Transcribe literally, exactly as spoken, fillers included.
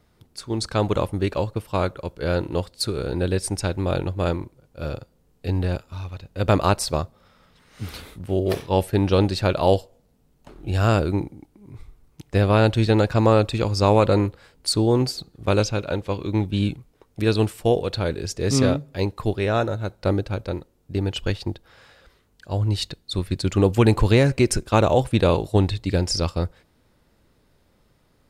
zu uns kam, wurde auf dem Weg auch gefragt, ob er noch zu, in der letzten Zeit mal noch mal äh, in der, ah, warte, äh, beim Arzt war. Woraufhin John sich halt auch, ja, der war natürlich, dann kam er natürlich auch sauer dann zu uns, weil das halt einfach irgendwie wieder so ein Vorurteil ist. Der ist mhm. ja ein Koreaner, hat damit halt dann dementsprechend auch nicht so viel zu tun. Obwohl in Korea geht es gerade auch wieder rund, die ganze Sache.